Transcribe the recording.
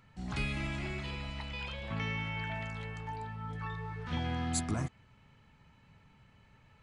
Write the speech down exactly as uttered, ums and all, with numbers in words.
Splash.